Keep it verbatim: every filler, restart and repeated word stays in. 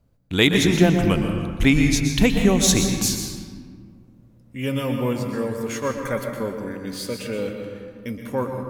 Ladies and gentlemen, please take your seats. You know, boys and girls, the Shortcuts program is such an important